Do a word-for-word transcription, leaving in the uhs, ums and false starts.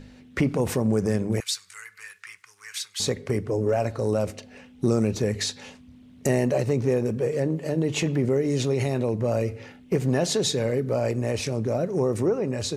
people from within. We have some very bad people. We have some sick people, radical left lunatics. And I think they're the, and, and it should be very easily handled by, if necessary, by National Guard, or if really necessary,